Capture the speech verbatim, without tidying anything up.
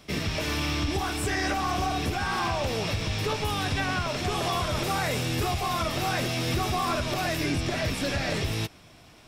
What's it all about? Come on now, come on and play, come on and play, come on and play these games today.